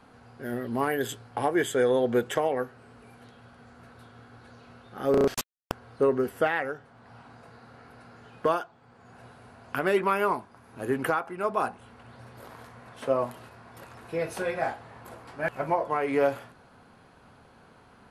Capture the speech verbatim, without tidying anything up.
And mine is obviously a little bit taller, I was a little bit fatter, but I made my own. I didn't copy nobody, so can't say that. I bought my uh,